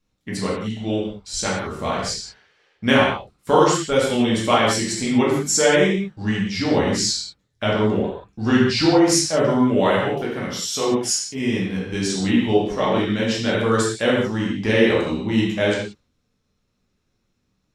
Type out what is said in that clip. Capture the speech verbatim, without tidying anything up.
It's about equal sacrifice. Now, First Thessalonians five sixteen, what does it say? Rejoice evermore. Rejoice evermore. I hope that kind of soaks in this week. We'll probably mention that verse every day of the week as